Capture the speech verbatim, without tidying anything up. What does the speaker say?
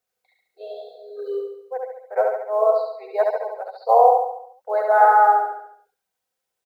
Y bueno, espero que todos, que hoy día se conversó puedan